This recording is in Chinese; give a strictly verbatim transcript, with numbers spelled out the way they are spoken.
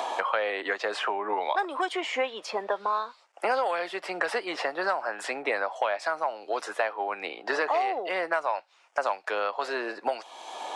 也会有一些出入嘛。那你会去学以前的吗？应该说我会去听，可是以前就那种很经典的会，像这种我只在乎你，就是可以、哦、因为那种那种歌或是梦。